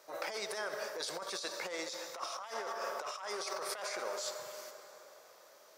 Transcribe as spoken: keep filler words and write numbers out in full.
will pay them as much as it pays the higher, the highest professionals.